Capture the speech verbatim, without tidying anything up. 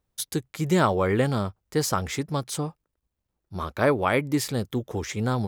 तुका कितें आवडलें ना तें सांगशीत मातसो? म्हाकाय वायट दिसलें तूं खोशी ना म्हूण.